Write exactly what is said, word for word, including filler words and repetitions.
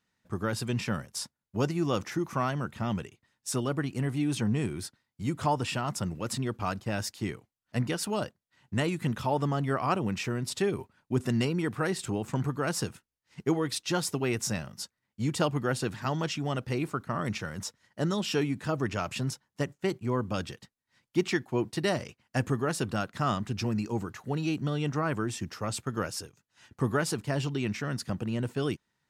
Progressive Insurance. Whether you love true crime or comedy, celebrity interviews or news, you call the shots on what's in your podcast queue. And guess what? Now you can call them on your auto insurance too with the Name Your Price tool from Progressive. It works just the way it sounds. You tell Progressive how much you want to pay for car insurance, and they'll show you coverage options that fit your budget. Get your quote today at Progressive dot com to join the over twenty-eight million drivers who trust Progressive. Progressive Casualty Insurance Company and Affiliates.